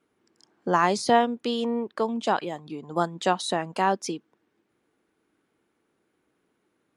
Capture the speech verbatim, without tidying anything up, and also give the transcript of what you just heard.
乃雙邊工作人員運作上交接